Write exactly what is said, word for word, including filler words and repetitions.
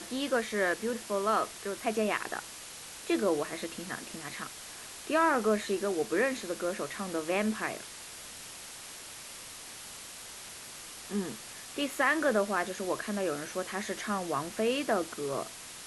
第一个是 Beautiful Love， 就是蔡健雅的，这个我还是挺想听她唱。第二个是一个我不认识的歌手唱的 Vampire。嗯，第三个的话就是我看到有人说他是唱王菲的歌，